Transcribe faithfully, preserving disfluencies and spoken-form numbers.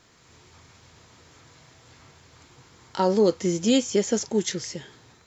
алло ты здесь я соскучился